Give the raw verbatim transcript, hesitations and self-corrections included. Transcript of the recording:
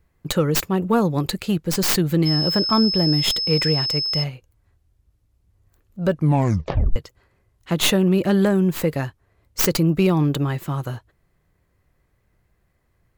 a tourist might well want to keep as a souvenir of an unblemished Adriatic day. But Margaret had shown me a lone figure sitting beyond my father.